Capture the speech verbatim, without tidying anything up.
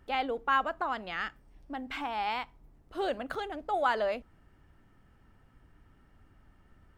แกรู้ป่าวว่าตอนเนี้ยมันแพ้ผื่นมันขึ้นทั้งตัวเลย